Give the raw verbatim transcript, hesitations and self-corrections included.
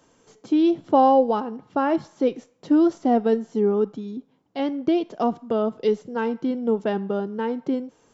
T four one five six two seven zero D and date of birth is nineteen November nineteen